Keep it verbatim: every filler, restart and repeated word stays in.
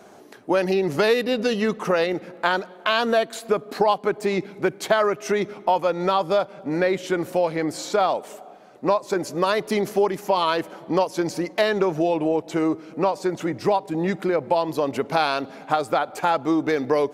when he invaded the Ukraine and annexed the property, the territory of another nation for himself. Not since nineteen forty-five, not since the end of World War Two, not since we dropped nuclear bombs on Japan has that taboo been broken.